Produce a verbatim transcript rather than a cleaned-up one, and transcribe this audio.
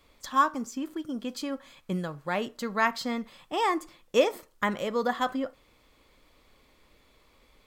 talk and see if we can get you in the right direction. And if I'm able to help you